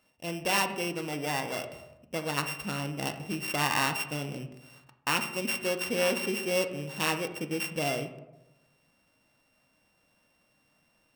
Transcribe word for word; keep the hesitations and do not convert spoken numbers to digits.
And Dad gave him a wallet the last time that he saw Aspen, and Aspen still cherishes it and has it to this day.